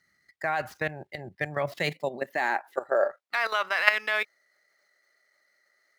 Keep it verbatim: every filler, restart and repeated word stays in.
God's been and been real faithful with that for her. I love that. I know